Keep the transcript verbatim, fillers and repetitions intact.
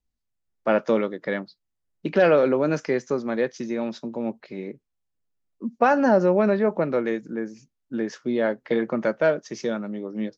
para todo lo que queremos. Y claro, lo bueno es que estos mariachis, digamos, son como que panas, o bueno, yo cuando les, les, les fui a querer contratar, se hicieron amigos míos.